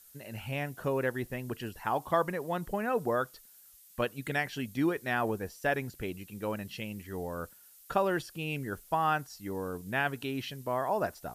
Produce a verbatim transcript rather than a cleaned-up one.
and hand code everything, which is how Carbonate one point oh worked. But you can actually do it now with a settings page. You can go in and change your color scheme, your fonts, your navigation bar, all that stuff.